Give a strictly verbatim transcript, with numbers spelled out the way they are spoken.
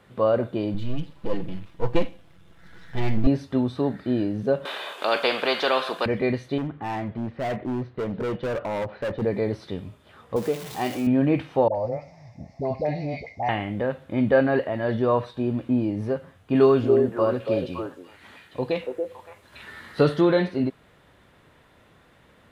per kg Kelvin. Okay, and this T sub is uh, temperature of superheated steam and T sat is temperature of saturated steam. Okay, and in unit for total heat and internal energy of steam is kilojoule per kg. Okay, so students, in